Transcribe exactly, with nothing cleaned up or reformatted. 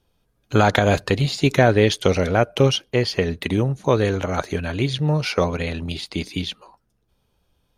La característica de estos relatos es el triunfo del racionalismo sobre el misticismo.